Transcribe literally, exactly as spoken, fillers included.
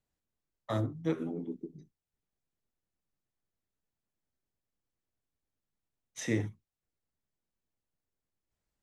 Ah, sì,